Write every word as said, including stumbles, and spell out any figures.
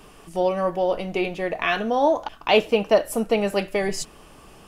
vulnerable, endangered animal. I think that something is like very